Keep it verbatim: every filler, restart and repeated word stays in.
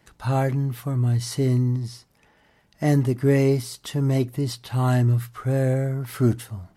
pardon for my sins, and the grace to make this time of prayer fruitful.